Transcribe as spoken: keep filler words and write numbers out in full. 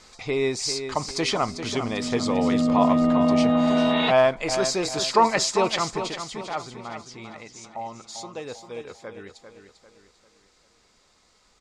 his, his competition. I'm presuming it's his or his part of the competition. Um, it's listed as the Strongest Steel Championships twenty nineteen. It's on Sunday the third of February.